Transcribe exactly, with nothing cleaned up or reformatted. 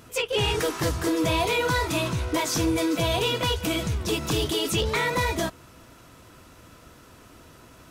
치킨 꾹꾹꾹 내를 원해 맛있는 베리 베이크 뒤튀기지 않아도